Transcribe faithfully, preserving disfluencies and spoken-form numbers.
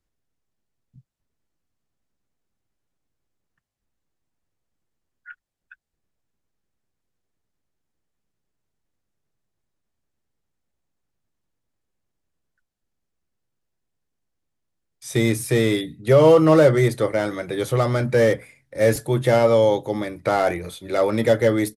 Sí, sí, yo no la he visto realmente, yo solamente he escuchado comentarios y la única que he visto